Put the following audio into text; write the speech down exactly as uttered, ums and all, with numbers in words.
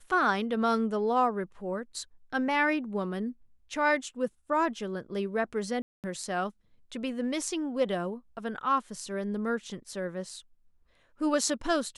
find among the law reports a married woman charged with fraudulently representing herself to be the missing widow of an officer in the merchant service, who was supposed